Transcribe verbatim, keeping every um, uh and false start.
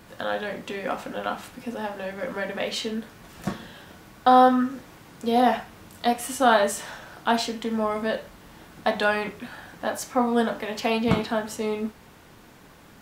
and I don't do often enough because I have no motivation. Um, yeah, exercise. I should do more of it. I don't. That's probably not going to change anytime soon.